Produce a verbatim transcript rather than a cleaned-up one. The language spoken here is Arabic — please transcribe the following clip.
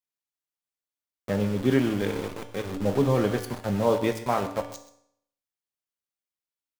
يعني المدير ال- الموجود هو اللي بيسمح ان هو بيسمع للشخص.